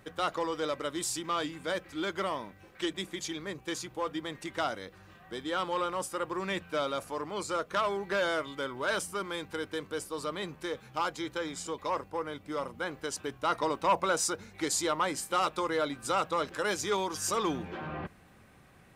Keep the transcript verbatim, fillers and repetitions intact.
Spettacolo della bravissima Yvette Legrand, che difficilmente si può dimenticare. Vediamo la nostra brunetta, la formosa cowgirl del West, mentre tempestosamente agita il suo corpo nel più ardente spettacolo topless che sia mai stato realizzato al Crazy Horse Saloon.